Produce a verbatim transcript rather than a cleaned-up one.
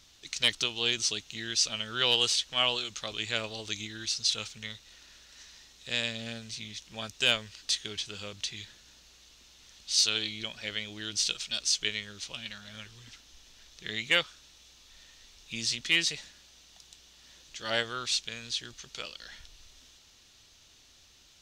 connector blades like gears. On a realistic model, it would probably have all the gears and stuff in here. And you want them to go to the hub too, so you don't have any weird stuff not spinning or flying around or whatever. There you go. Easy peasy. Driver spins your propeller.